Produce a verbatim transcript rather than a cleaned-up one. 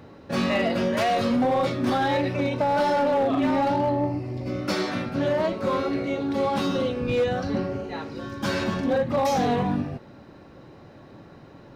hẹn em một mai khi ta ôm nhau, nơi con tim muôn tình yêu, nơi có em.